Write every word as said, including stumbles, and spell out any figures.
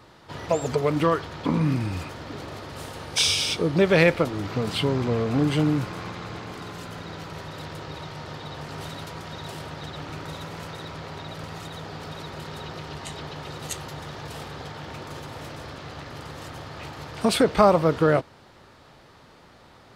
Not with the wind drought. It never happened. It's all an illusion. I swear part of it ground.